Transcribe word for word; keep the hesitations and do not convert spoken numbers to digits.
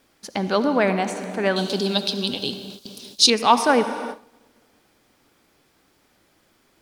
and build awareness for the lymphedema community. She is also a